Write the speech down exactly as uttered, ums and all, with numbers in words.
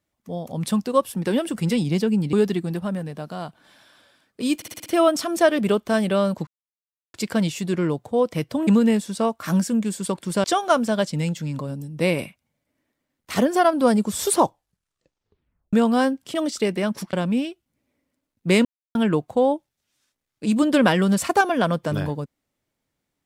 뭐 엄청 뜨겁습니다. 왜냐하면 굉장히 이례적인 일이 보여드리고 있는데 화면에다가 이태원 참사를 비롯한 이런 굵직한 이슈들을 놓고 대통령 김은혜 수석, 강승규 수석 두 사람 국정감사가 진행 중인 거였는데 다른 사람도 아니고 수석 유명한 kinong실에 대한 국사람이 메모장을 놓고 이분들 말로는 사담을 나눴다는 네. 거거든요.